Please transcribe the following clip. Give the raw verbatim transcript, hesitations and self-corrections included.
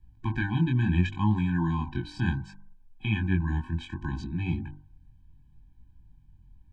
but they're undiminished only in a relative sense, and in reference to present need.